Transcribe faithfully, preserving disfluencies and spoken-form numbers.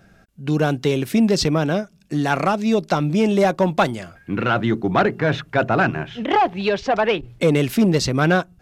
Durante el fin de semana, la radio también le acompaña. Radio Comarcas Catalanas. Radio Sabadell. En el fin de semana,